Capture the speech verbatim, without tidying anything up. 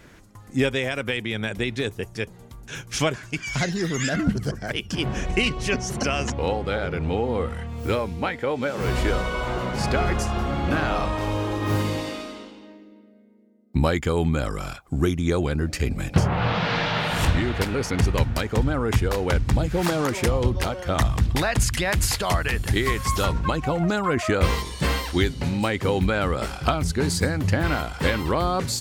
Yeah, they had a baby in that. They did. They did. Funny. How do you remember that? he, he just does. All that and more. The Mike O'Mara Show starts now. Mike O'Mara, Radio Entertainment. You can listen to The Mike O'Mara Show at mike o'mara show dot com. Let's get started. It's The Mike O'Mara Show with Mike O'Mara, Oscar Santana, and Rob